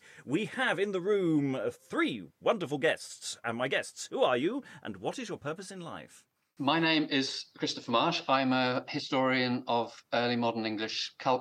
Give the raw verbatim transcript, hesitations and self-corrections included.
We have in the room three wonderful guests. And my guests, who are you and what is your purpose in life? My name is Christopher Marsh. I'm a historian of early modern English culture.